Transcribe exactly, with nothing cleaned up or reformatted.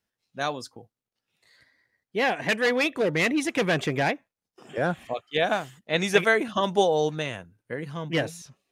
That was cool. Yeah, Henry Winkler, man. He's a convention guy. Yeah. Fuck yeah. And he's a very humble old man. Very humble. Yes.